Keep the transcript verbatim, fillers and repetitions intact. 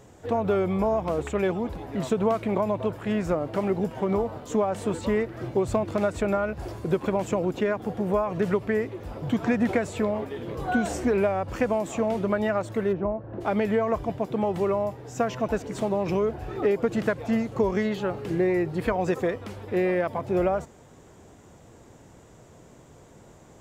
Tant de morts sur les routes, il se doit qu'une grande entreprise comme le groupe Renault soit associée au Centre national de prévention routière pour pouvoir développer toute l'éducation, toute la prévention de manière à ce que les gens améliorent leur comportement au volant, sachent quand est-ce qu'ils sont dangereux et petit à petit corrigent les différents effets. Et à partir de là,